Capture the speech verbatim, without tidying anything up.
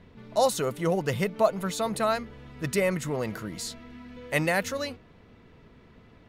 Also, if you hold the hit button for some time, the damage will increase. And naturally,